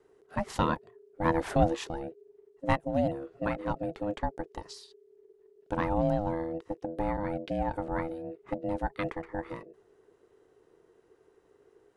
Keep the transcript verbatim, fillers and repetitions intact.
I thought, rather foolishly, that Lena might help me to interpret this, but I only learned that the bare idea of writing had never entered her head.